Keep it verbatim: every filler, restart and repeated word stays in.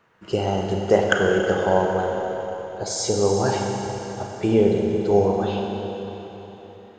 Began to decorate the hall when a silhouette appeared in the doorway.